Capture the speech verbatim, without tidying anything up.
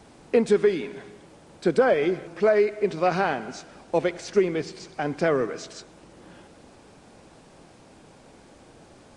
intervene. Today, play into the hands of extremists and terrorists.